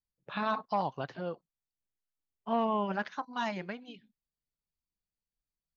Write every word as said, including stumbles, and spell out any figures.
ภาพออกแล้วเธอโอ้แล้วทำไมไม่มี